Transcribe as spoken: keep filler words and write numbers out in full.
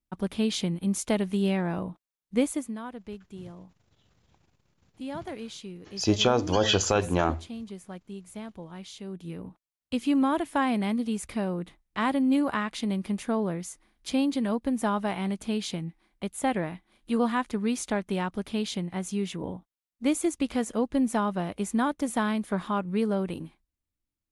application instead of the arrow. This is not a big deal. The other issue is Сейчас два часа дня. Changes like the example I showed you. If you modify an entity's code, add a new action in controllers, change an OpenJava annotation, et cetera, you will have to restart the application as usual. This is because OpenJava is not designed for hot reloading.